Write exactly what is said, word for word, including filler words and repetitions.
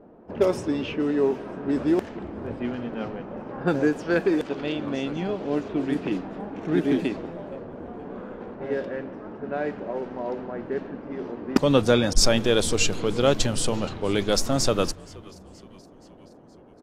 Just to ensure you with you. That's even in Armenia. That's very... The main menu or to repeat? Repeat. repeat. Yeah, and tonight all my deputy of this... Ქონდა ძალიან საინტერესო შეხვედრა ჩემს სომეხ კოლეგასთან, სადაც